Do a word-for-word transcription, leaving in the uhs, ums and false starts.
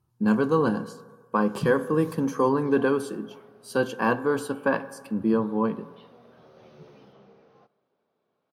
Nevertheless, by carefully controlling the dosage, such adverse effects can be avoided.